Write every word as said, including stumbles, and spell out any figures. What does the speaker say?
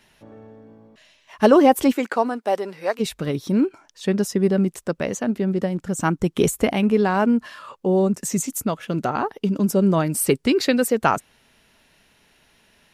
Hallo, herzlich willkommen bei den Hörgesprächen. Schön, dass Sie wieder mit dabei sind. Wir haben wieder interessante Gäste eingeladen und Sie sitzen auch schon da in unserem neuen Setting. Schön, dass ihr da seid.